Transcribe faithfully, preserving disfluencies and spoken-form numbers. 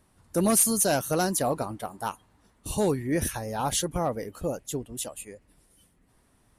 德摩斯在荷兰角港长大，后于海牙施普尔维克就读小学。